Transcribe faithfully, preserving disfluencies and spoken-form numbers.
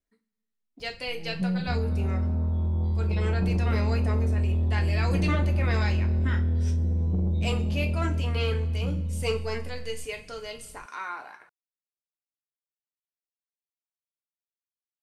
Ya te, ya toca la última. Porque en un ratito me voy y tengo que salir. Dale, la última antes que me vaya. Hmm. ¿En qué continente se encuentra el desierto del Sahara?